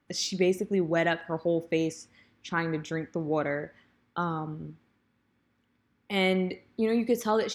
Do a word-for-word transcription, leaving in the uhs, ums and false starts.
she basically wet up her whole face trying to drink the water. Um, and, you know, you could tell that